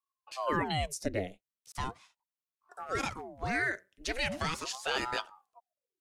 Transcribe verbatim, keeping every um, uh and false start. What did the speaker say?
your needs today. So, where, do you have any advice to say?